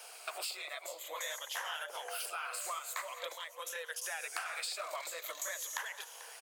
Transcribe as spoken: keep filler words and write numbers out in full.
Shit that most won't ever try to go. Slide, swat, spark the micro lyrics that ignite a show. I'm living resurrected.